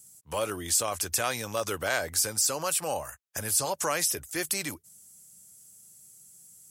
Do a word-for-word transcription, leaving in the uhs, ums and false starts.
buttery soft Italian leather bags, and so much more. And it's all priced at fifty to